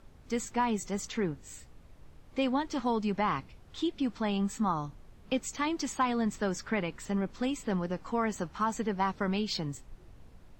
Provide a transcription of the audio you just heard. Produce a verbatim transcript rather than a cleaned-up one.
disguised as truths. They want to hold you back, keep you playing small. It's time to silence those critics and replace them with a chorus of positive affirmations